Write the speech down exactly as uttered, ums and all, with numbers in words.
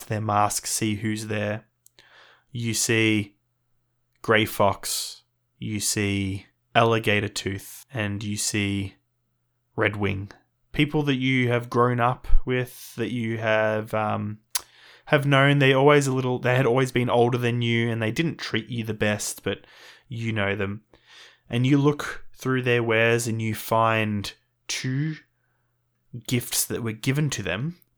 their mask, see who's there. You see Grey Fox, you see Alligator Tooth, and you see Redwing. People that you have grown up with, that you have um, have known. They always a little. They had always been older than you, and they didn't treat you the best, but you know them. And you look through their wares, and you find two gifts that were given to them